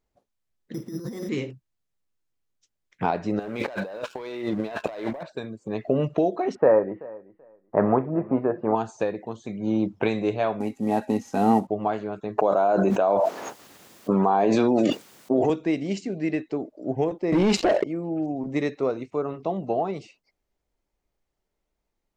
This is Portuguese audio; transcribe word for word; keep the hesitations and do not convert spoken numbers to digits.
Preciso rever. A dinâmica dela foi, me atraiu bastante, assim, né? Com poucas séries. É muito difícil, assim, uma série conseguir prender realmente minha atenção por mais de uma temporada e tal. Mas o, o roteirista e o diretor, o roteirista e o diretor ali foram tão bons